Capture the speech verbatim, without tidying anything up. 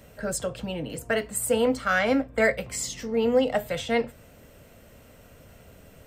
coastal communities, but at the same time, they're extremely efficient